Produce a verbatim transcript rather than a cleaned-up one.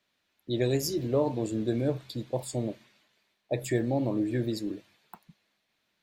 Il réside lors dans une demeure qui porte son nom, actuellement dans le Vieux-Vesoul.